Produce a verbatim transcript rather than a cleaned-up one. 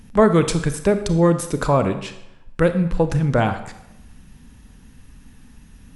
Vargo took a step towards the cottage. Breton pulled him back.